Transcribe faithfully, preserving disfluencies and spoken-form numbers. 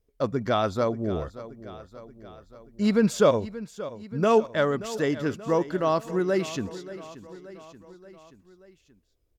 of the Gaza war. Even so, no Arab state has broken off relations.